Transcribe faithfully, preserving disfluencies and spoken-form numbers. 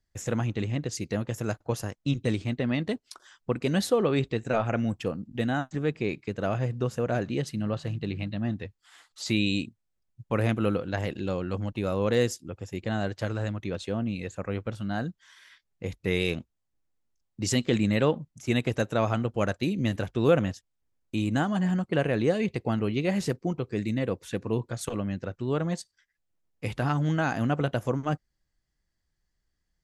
ser más inteligente, sí, tengo que hacer las cosas inteligentemente, porque no es solo, viste, trabajar mucho. De nada sirve que, que trabajes doce horas al día si no lo haces inteligentemente. Si, por ejemplo, lo- las- lo- los motivadores, los que se dedican a dar charlas de motivación y desarrollo personal, este, dicen que el dinero tiene que estar trabajando para ti mientras tú duermes. Y nada más lejano que la realidad, viste, cuando llegas a ese punto que el dinero se produzca solo mientras tú duermes, estás en una, en una plataforma